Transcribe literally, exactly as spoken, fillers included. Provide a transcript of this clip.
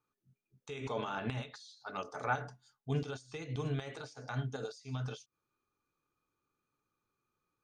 Té com a annex, en el terrat, un traster d'un metre setanta decímetres.